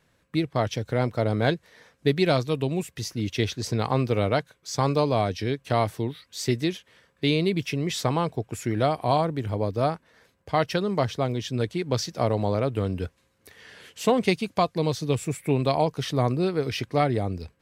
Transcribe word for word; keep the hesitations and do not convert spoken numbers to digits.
Bir parça krem karamel ve biraz da domuz pisliği çeşlisini andırarak sandal ağacı, kafur, sedir ve yeni biçilmiş saman kokusuyla ağır bir havada parçanın başlangıcındaki basit aromalara döndü. Son kekik patlaması da sustuğunda alkışlandı ve ışıklar yandı.